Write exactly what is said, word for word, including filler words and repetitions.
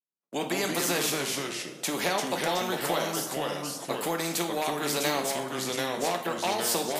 will be in position to help upon request, according to Walker's announcement. Walker also